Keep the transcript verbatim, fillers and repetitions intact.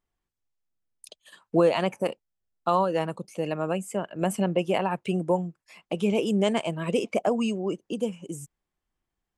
وأنا اكت آه، ده أنا كنت لمّا بيس مثلًا باجي ألعب بينج بونج، آجي ألاقي إن أنا أنا عرقت أوي وإيه ده إز